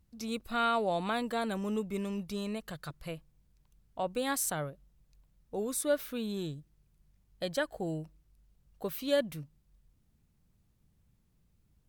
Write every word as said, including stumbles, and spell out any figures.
di paa wɔ ɔman Ghana mu no binom din ne Kakapɛ, Ɔbea Sare, Owusu Afriyi, Agya Kowu, Kofi Adu,